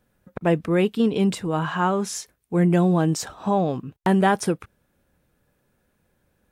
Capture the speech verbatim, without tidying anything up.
by breaking into a house where no one's home. And that's a